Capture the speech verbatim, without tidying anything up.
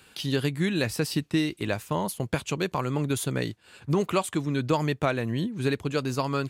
qui régulent la satiété et la faim sont perturbés par le manque de sommeil. Donc, lorsque vous ne dormez pas la nuit, vous allez produire des hormones